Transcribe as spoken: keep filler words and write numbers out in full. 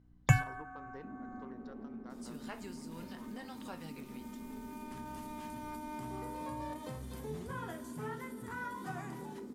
Sur Radio Zone quatre-vingt-treize virgule huit.